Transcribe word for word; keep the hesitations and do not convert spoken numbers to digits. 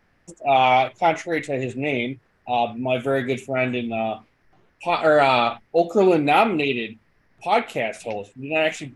uh, contrary to his name, uh, my very good friend and uh, po- or, uh, Okerlund nominated podcast host. We did not actually